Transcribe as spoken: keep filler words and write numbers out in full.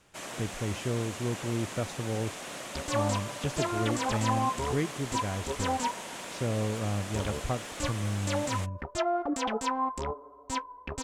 They play shows locally, festivals. Um, just a great band, great group of guys too. So uh, yeah, the Park Commune and